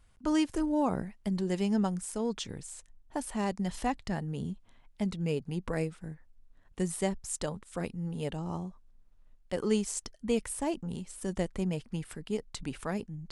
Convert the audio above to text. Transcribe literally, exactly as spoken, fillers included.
believe the war and living among soldiers has had an effect on me and made me braver. The Zeps don't frighten me at all. At least, they excite me so that they make me forget to be frightened.